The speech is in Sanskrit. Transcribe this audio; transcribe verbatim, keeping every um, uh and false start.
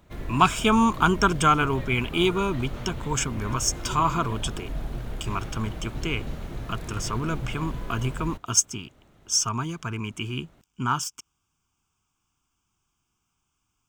मह्यम् अन्तर्जालरूपेण एव वित्तकोशव्यवस्थाः रोचते। किमर्थमित्युक्ते अत्र सौलभ्यम् अधिकम् अस्ति, समयपरिमितिः नास्ति।